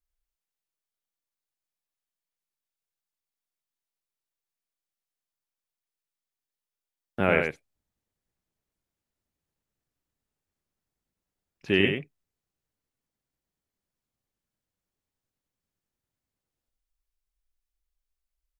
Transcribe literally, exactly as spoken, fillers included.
A ver, sí.